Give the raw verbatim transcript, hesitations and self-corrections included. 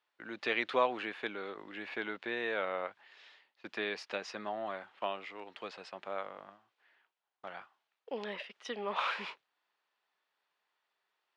le territoire où j'ai fait le où j'ai fait l'E P, heu, c'était c'était assez marrant, ouais. Enfin, je on trouvait ça sympa, heu, voilà. Ouais, effectivement.